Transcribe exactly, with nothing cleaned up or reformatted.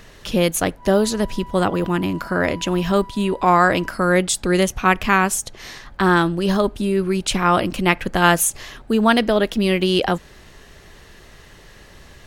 kids, like those are the people that we want to encourage. And we hope you are encouraged through this podcast. Um, we hope you reach out and connect with us. We want to build a community of